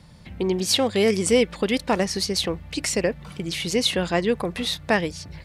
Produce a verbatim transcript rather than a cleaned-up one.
Une émission réalisée et produite par l'association Pixel Up et diffusée sur Radio Campus Paris.